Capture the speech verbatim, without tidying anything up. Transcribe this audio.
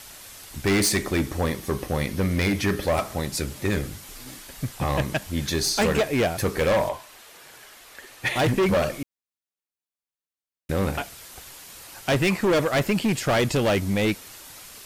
basically point for point the major plot points of Dune. Um, he just sort get, of yeah. took it all. I think. But, know that. I, I think whoever. I think he tried to like make